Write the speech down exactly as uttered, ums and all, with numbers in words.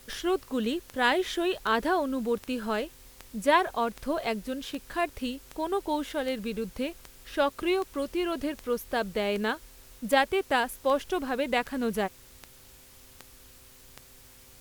শ্রুতগুলি প্রায়শই আধা অনুবর্তী হয়, যার অর্থ একজন শিক্ষার্থী কোনও কৌশলের বিরুদ্ধে সক্রিয় প্রতিরোধের প্রস্তাব দেয় না, যাতে তা স্পষ্টভাবে দেখানো যায়।